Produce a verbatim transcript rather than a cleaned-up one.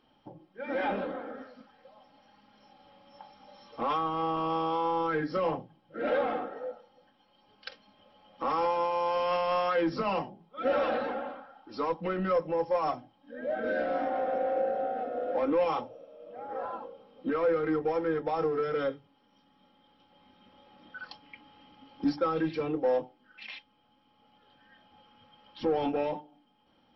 Yeah. Eyes on. Yeah. Eyes on. Yeah. Ils ont pris mieux que mon frère. On noir. Yo yo yo boy me baro rere. Eastern region bo. So on bo.